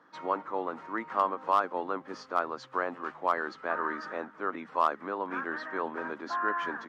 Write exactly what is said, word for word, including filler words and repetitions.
one colon three comma five Olympus stylus brand requires batteries and thirty-five millimeter film in the description to